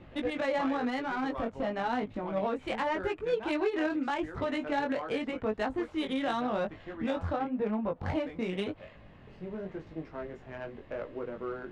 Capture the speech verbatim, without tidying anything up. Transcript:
Et puis bah il y a moi-même, hein, Tatiana, et puis on aura aussi à la technique, et oui, le maestro des câbles et des poteurs, c'est Cyril, hein, notre homme de l'ombre préféré.